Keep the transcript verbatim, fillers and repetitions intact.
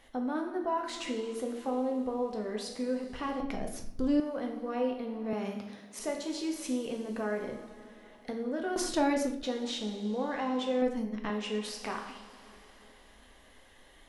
Among the box trees and fallen boulders grew hepaticas, blue and white and red, such as you see in the garden, and little stars of gentian more azure than the azure sky.